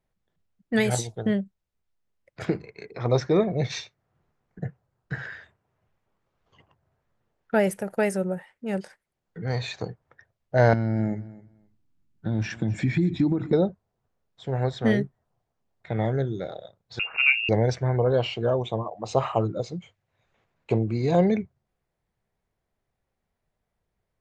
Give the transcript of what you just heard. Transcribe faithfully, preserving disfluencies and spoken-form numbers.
حاجة ماشي. كده. مم. خلاص كده ماشي. كويس، طب كويس والله، يلا. ماشي طيب. آم، مش كان في في يوتيوبر كده اسمه محمود مم. إسماعيل، كان عامل آه، زمان اسمها مراجع الشجاع وسمع- ومسحها للأسف. كان بيعمل